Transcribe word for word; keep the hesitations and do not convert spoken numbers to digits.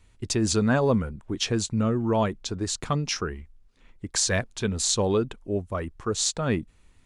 It is an element which has no right to this country, except in a solid or vaporous state.